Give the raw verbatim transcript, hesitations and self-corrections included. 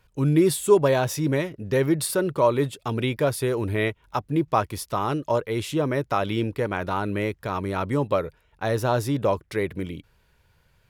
انیس سو بیاسی میں Davidson college, امریکا سے انہیں اپنی پاکستان اور ایشیا میں تعلیم کے میدان میں کامیابیوں پر اعزازی ڈاکٹریٹ ملی۔